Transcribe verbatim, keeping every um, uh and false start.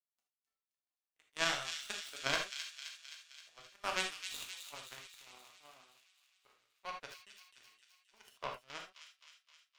Eh bien, cette semaine, on va démarrer l'émission avec un fantastique qui est Juice Corner.